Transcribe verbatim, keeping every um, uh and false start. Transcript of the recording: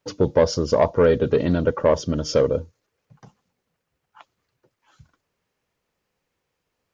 Multiple buses operated in and across Minnesota.